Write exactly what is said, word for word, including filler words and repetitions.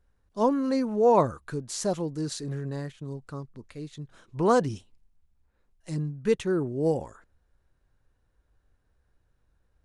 Only war could settle this international complication, bloody and bitter war.